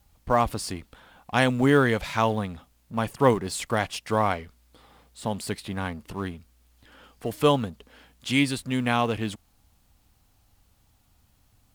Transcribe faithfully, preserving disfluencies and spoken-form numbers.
Prophecy. I am weary of howling. My throat is scratched dry. Psalm sixty-nine, three. Fulfillment. Jesus knew now that his